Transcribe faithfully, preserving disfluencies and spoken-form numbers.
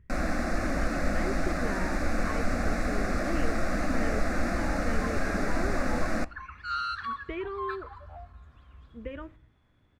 They don't, they don't